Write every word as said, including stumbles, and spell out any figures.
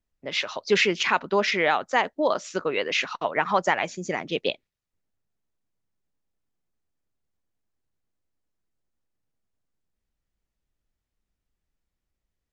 的时候，就是差不多是要再过四个月的时候，然后再来新西兰这边。